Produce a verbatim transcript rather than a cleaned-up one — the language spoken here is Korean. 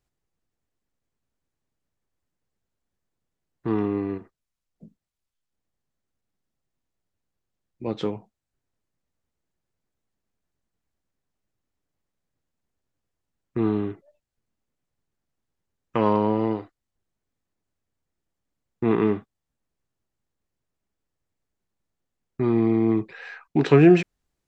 음, 맞아. 음, 아, 음, 음, 음, 뭐 점심시간